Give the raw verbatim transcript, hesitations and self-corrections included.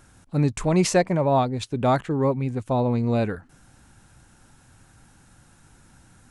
On the twenty-second of August, the doctor wrote me the following letter.